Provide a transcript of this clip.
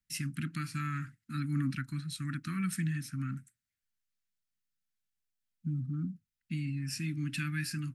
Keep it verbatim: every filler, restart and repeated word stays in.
Siempre pasa alguna otra cosa, sobre todo los fines de semana. Ujú. Y sí, muchas veces nos